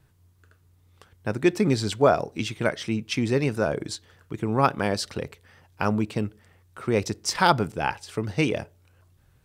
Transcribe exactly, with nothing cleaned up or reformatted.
Now the good thing is as well, is you can actually choose any of those. We can right mouse click and we can create a tab of that from here.